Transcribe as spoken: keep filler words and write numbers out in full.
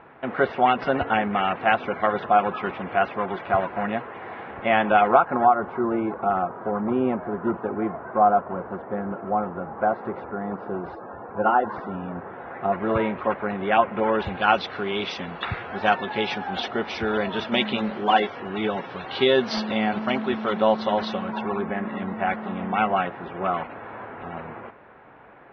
I'm Chris Swanson. I'm uh, pastor at Harvest Bible Church in Paso Robles, California. And uh, Rock and Water truly, uh, for me and for the group that we've brought up with, has been one of the best experiences that I've seen of really incorporating the outdoors and God's creation with application from Scripture and just making life real for kids and, frankly, for adults also. It's really been impacting in my life as well.